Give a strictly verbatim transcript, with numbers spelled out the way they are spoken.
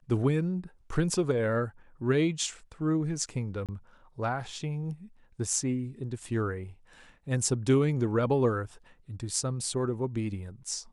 The wind, prince of air, raged through his kingdom, lashing the sea into fury, and subduing the rebel earth into some sort of obedience.